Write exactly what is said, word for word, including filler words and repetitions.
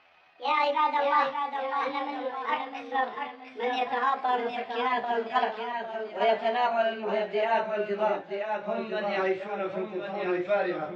يا عباد الله أن من أكثر من يتعاطى مسكنات القلق ويتناول المهدئات والجضام هم من يعيشون في القصور الفارغة